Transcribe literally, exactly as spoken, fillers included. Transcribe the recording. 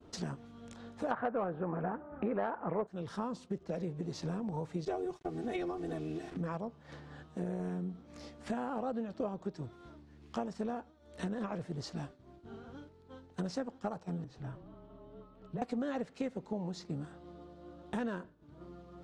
فأخذها الزملاء إلى الركن الخاص بالتعريف بالإسلام، وهو في زاوية أخرى من أيضا من المعرض، فأرادوا أن يعطوها كتب. قالت لا، أنا أعرف الإسلام، أنا سبق قرأت عن الإسلام، لكن ما أعرف كيف أكون مسلمة. أنا